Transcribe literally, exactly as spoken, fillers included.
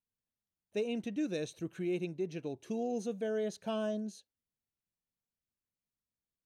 They aim to do this through creating digital tools of various kinds,